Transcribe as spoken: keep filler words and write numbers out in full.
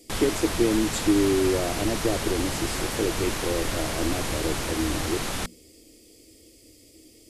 Kids have been to uh, Anak Teatro, this is Filipino uh, Anak Teatro.